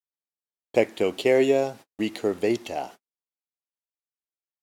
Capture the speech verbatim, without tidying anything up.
Pectocaria recurvata.